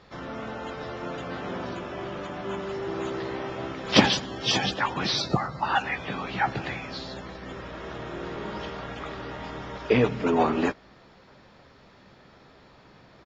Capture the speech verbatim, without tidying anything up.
Just, just a whisper, hallelujah, please. Everyone live.